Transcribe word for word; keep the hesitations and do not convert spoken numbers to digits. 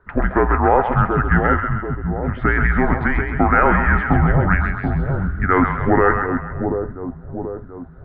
twenty-five man roster to give in. I'm saying he's on the team. For now, he is for legal reasons. You know, what I know, what I know, what I know.